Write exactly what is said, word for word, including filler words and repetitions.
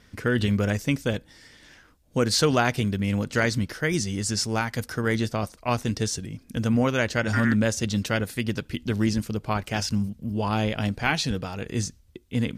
encouraging, but I think that what is so lacking to me and what drives me crazy is this lack of courageous authenticity. And the more that I try to hone the message and try to figure the the reason for the podcast and why I'm passionate about it is, and it